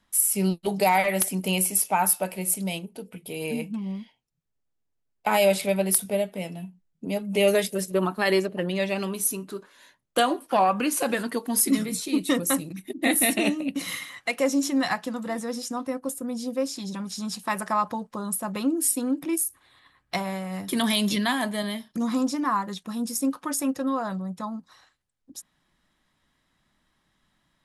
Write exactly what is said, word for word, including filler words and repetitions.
se lugar assim tem esse espaço para crescimento, porque Uhum. ah, eu acho que vai valer super a pena. Meu Deus, acho que você deu uma clareza para mim, eu já não me sinto tão pobre sabendo que eu consigo investir, tipo assim. Sim. É que a gente, aqui no Brasil, a gente não tem o costume de investir. Geralmente a gente faz aquela poupança bem simples, é, Que não rende e nada, né? não rende nada. Tipo, rende cinco por cento no ano. Então,